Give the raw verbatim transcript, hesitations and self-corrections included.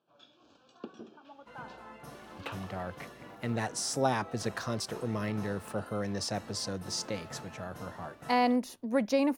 Become dark. And that slap is a constant reminder for her in this episode, the stakes, which are her heart. And Regina